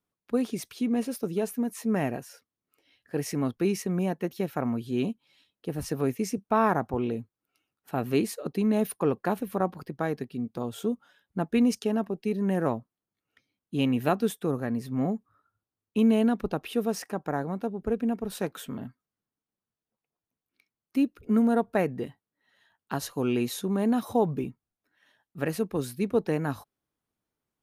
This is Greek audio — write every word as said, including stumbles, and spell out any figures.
που έχεις πιει μέσα στο διάστημα της ημέρας. Χρησιμοποίησε μία τέτοια εφαρμογή και θα σε βοηθήσει πάρα πολύ. Θα δεις ότι είναι εύκολο κάθε φορά που χτυπάει το κινητό σου να πίνεις και ένα ποτήρι νερό. Η ενυδάτωση του οργανισμού είναι ένα από τα πιο βασικά πράγματα που πρέπει να προσέξουμε. Tip νούμερο πέντε. Ασχολήσου με ένα χόμπι. Βρες οπωσδήποτε ένα